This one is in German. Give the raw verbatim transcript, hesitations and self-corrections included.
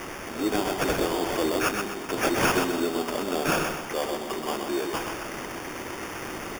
Jeder hat sich darauf verlassen, dass die Stimme jemand anders daran kommandiert.